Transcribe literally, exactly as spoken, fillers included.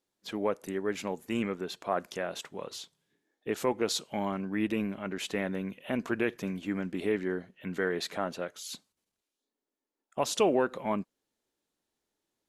to what the original theme of this podcast was, a focus on reading, understanding, and predicting human behavior in various contexts. I'll still work on